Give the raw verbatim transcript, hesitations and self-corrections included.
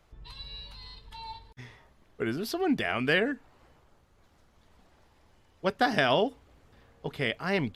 Wait, is there someone down there? What the hell? Okay, I am